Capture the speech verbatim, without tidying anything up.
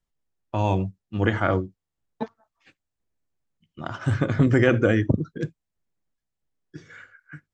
اه مريحة قوي. بجد ايوه.